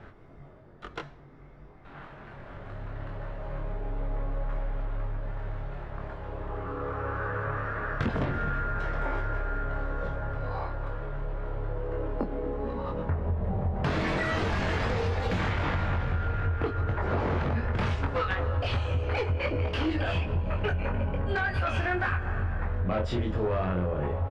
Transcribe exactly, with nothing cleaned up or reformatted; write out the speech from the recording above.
何をするんだ。待ち人は現れ